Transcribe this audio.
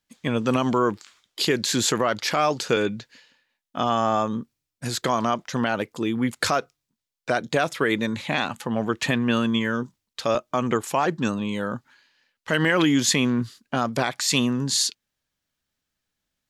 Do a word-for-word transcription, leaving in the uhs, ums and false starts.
you know, the number of kids who survive childhood um, has gone up dramatically. We've cut that death rate in half from over ten million a year to under five million a year, primarily using uh, vaccines.